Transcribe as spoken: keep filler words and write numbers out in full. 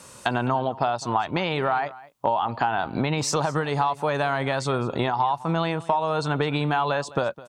and a normal person like me, right? Or I'm kind of mini celebrity halfway there, I guess, with, you know, half a million followers and a big email list, but